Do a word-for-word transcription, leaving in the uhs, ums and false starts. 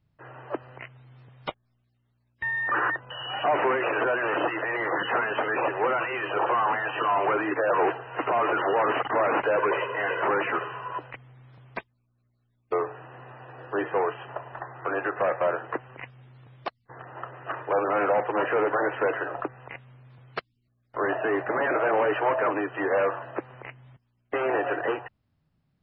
Operations, I didn't receive any of your transmission. What I need is a firm answer on whether you have a positive water supply established and pressure. The resource, an injured firefighter. eleven hundred, also make sure they bring a stretcher. Receive. Command of ventilation, what companies do you have? It's an eight.